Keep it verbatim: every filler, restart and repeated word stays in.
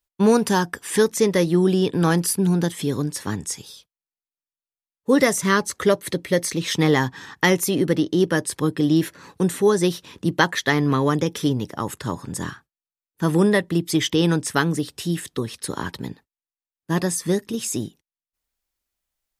Montag, vierzehnter Juli neunzehnhundertvierundzwanzig. Huldas Herz klopfte plötzlich schneller, als sie über die Ebertsbrücke lief und vor sich die Backsteinmauern der Klinik auftauchen sah. Verwundert blieb sie stehen und zwang sich tief durchzuatmen. War das wirklich sie?